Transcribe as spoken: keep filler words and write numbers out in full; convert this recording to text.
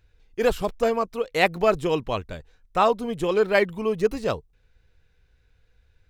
এরা সপ্তাহে মাত্র একবার জল পাল্টায়, তাও তুমি জলের রাইডগুলোয় যেতে চাও?